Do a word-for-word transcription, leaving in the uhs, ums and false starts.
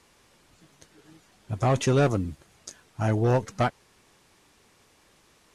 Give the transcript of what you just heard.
About eleven I walked back